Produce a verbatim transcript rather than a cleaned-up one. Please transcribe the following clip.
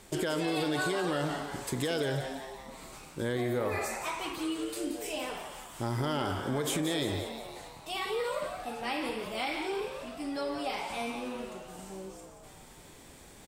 Just gotta move in the camera together. There you go. First epic YouTube channel. Uh huh. And what's your name? Daniel. And my name is Andrew. You can know me at Andrew.